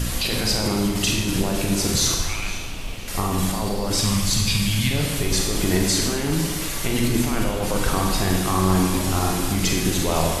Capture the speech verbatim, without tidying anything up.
Check us out on YouTube, like and subscribe. Um, follow us on social media, Facebook and Instagram. And you can find all of our content on um, YouTube as well.